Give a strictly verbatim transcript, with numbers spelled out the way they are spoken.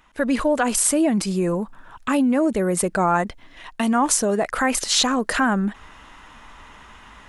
For behold, I say unto you, I know there is a God, and also that Christ shall come.